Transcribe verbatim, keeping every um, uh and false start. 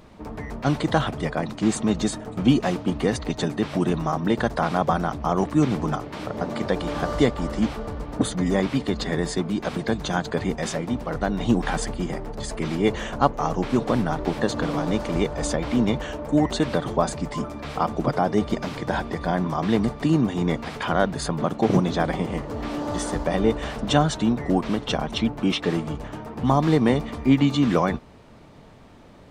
अंकिता हत्याकांड केस में जिस वीआईपी गेस्ट के चलते पूरे मामले का ताना बाना आरोपियों ने बुना और अंकिता की हत्या की थी, उस वीआईपी के चेहरे से भी अभी तक जांच कर रही एसआईटी पर्दा नहीं उठा सकी है, जिसके लिए अब आरोपियों को नार्को टेस्ट करवाने के लिए एसआईटी ने कोर्ट से दरख्वास्त की थी। आपको बता दें कि अंकिता हत्याकांड मामले में तीन महीने अठारह दिसंबर को होने जा रहे हैं, जिससे पहले जांच टीम कोर्ट में चार्जशीट पेश करेगी। मामले में एडीजी लॉ एंड